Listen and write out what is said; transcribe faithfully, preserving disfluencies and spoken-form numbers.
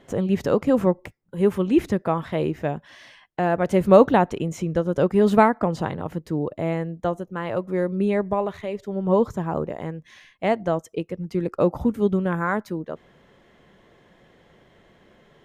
En liefde ook heel veel, heel veel liefde kan geven. Uh, maar het heeft me ook laten inzien dat het ook heel zwaar kan zijn af en toe. En dat het mij ook weer meer ballen geeft om omhoog te houden. En hè, dat ik het natuurlijk ook goed wil doen naar haar toe. Dat